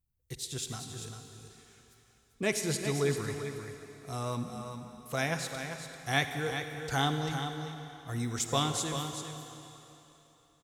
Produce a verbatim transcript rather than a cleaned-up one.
It's just not good. Next is delivery. Um, fast, accurate, timely. Are you responsive?